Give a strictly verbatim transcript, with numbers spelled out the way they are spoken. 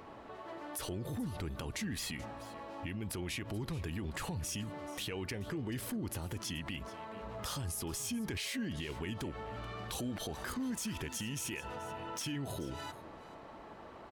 从混沌到秩序，人们总是不断地用创新挑战更为复杂的疾病，探索新的视野维度，突破科技的极限。金湖